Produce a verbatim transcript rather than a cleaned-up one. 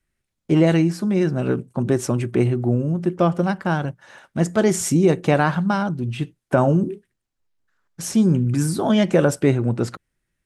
Ele era isso mesmo, era competição de pergunta e torta na cara. Mas parecia que era armado de tão, assim, bizonha aquelas perguntas